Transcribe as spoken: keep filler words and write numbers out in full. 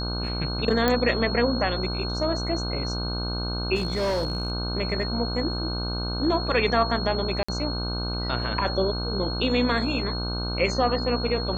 Y una vez me, pre- me preguntaron, ¿y tú sabes qué es eso? Y yo me quedé como que no, no, pero yo estaba cantando mi canción Ajá. a todo el mundo. Y me imagino, eso a veces es lo que yo tomo